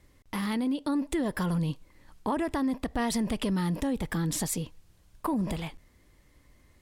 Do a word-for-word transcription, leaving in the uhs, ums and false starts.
Ääneni on työkaluni. Odotan, että pääsen tekemään töitä kanssasi. Kuuntele.